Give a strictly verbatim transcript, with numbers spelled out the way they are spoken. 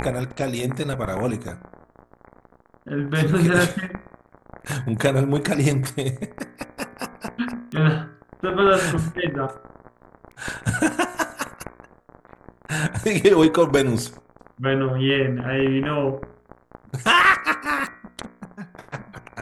canal caliente en la parabólica. El Venus era así. Un canal muy caliente. Todas las cositas. Así que voy con Venus. Bueno, bien, adivinó.